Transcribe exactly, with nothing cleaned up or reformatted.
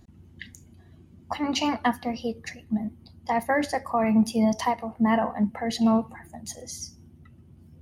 Quenching after heat treatment differs according to the type of metal and personal preferences.